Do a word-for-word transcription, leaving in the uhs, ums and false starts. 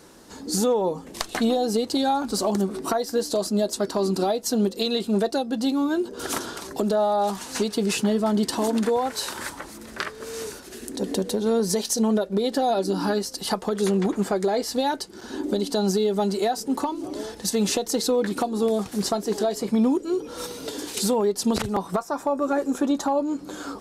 So, hier seht ihr ja, das ist auch eine Preisliste aus dem Jahr zweitausenddreizehn mit ähnlichen Wetterbedingungen. Und da seht ihr, wie schnell waren die Tauben dort. sechzehnhundert Meter, also heißt, ich habe heute so einen guten Vergleichswert, wenn ich dann sehe, wann die ersten kommen. Deswegen schätze ich so, die kommen so in zwanzig, dreißig Minuten. So, jetzt muss ich noch Wasser vorbereiten für die Tauben.